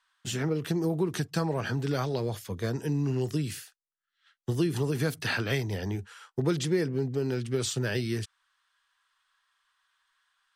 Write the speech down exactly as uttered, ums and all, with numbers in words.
أقول لك التمرة الحمد لله الله وفق يعني إنه نظيف نظيف نظيف يفتح العين يعني. وبالجبيل من الجبال الصناعية